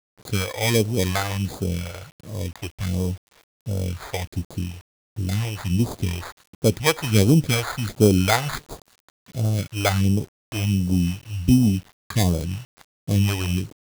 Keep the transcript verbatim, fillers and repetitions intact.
Okay, all of the allowance uh, of the panel uh, forty to allowance in this case. But what is of interest is the last uh, line in the B column, and you will